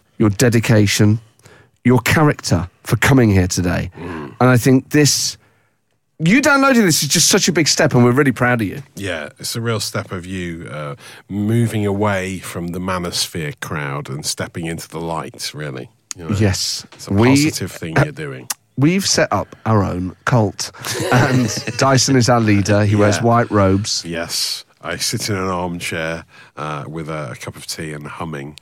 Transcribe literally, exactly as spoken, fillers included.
your dedication, your character for coming here today. Mm. And I think this, you downloading this is just such a big step, and we're really proud of you. Yeah, it's a real step of you uh, moving away from the manosphere crowd and stepping into the light, really. You know, yes. It's a positive we, thing uh, you're doing. We've set up our own cult, and Dyson is our leader. He yeah. wears white robes. Yes. I sit in an armchair uh, with a, a cup of tea and humming